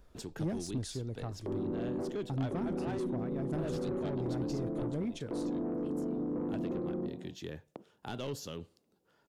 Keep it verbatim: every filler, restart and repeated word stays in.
until a couple yes, of weeks, but it's been, uh, it's good. And I, that I, is I, why I've actually been quite optimistic about courageous. I think it might be a good year. And also,